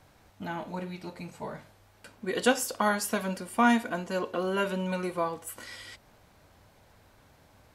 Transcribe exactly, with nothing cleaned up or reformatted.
Now, what are we looking for? We adjust R seven to five until eleven millivolts.